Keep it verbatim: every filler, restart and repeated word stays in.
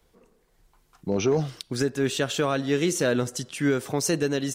Bonjour. Vous êtes chercheur à l'I R I S et à l'Institut français d'analyse